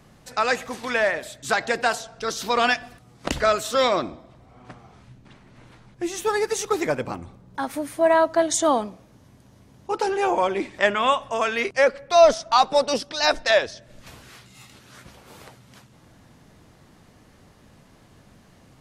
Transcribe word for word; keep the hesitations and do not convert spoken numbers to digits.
Αλλά έχει κουκουλές, ζακέτας και όσοι φοράνε καλσόν. Εσείς τώρα γιατί σηκωθήκατε πάνω? Αφού φοράω καλσόν. Όταν λέω όλοι, εννοώ όλοι εκτός από τους κλέφτες.